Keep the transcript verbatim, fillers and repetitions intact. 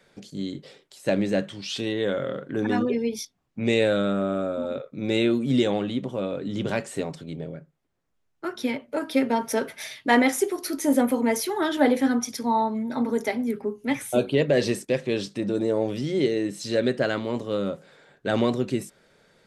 qui, qui s'amuse à toucher euh, le Ah oui, menhir. oui. Mais, euh, mais il est en libre, euh, libre accès, entre guillemets, ouais. Ok, ok, ben top. Bah, merci pour toutes ces informations, hein. Je vais aller faire un petit tour en, en Bretagne, du coup. Merci. Ok, bah j'espère que je t'ai donné envie et si jamais tu as la moindre, la moindre question,